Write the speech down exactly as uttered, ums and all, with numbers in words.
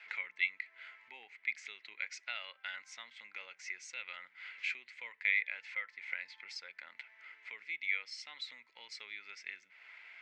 Recording. Both Pixel two X L and Samsung Galaxy S seven shoot four K at thirty frames per second. For videos, Samsung also uses its